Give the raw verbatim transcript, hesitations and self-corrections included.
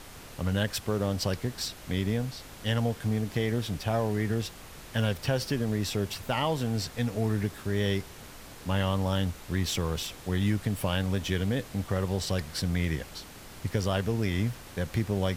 I'm an expert on psychics, mediums, animal communicators, and tarot readers, and I've tested and researched thousands in order to create my online resource where you can find legitimate, incredible psychics and mediums. Because I believe that people like